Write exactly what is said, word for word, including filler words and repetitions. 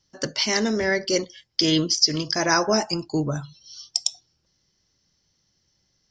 the Pan American Games to Nicaragua and Cuba.